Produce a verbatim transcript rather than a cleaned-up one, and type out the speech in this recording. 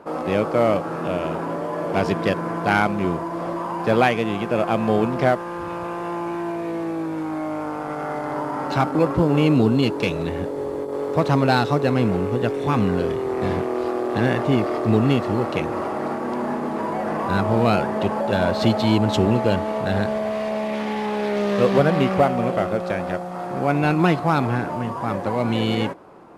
เดี๋ยวก็แปดสิบเจ็ดตามอยู่จะไล่กันอยู่ที่ตลอดหมุนครับขับรถพวกนี้หมุนเนี่ยเก่งนะฮะเพราะธรรมดาเขาจะไม่หมุนเขาจะคว่ำเลยนะฮะอันนั้นที่หมุนนี่ถือว่าเก่งนะเพราะว่าจุด ซี จี มันสูงเหลือเกินนะฮะวันนั้นมีคว่ำมั้งหรือเปล่าครับอาจารย์ครับวันนั้นไม่คว่ำฮะไม่คว่ำแต่ว่ามี